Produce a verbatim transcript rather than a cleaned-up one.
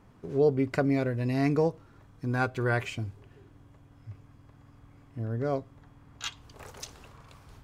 will be coming out at an angle in that direction. Here we go.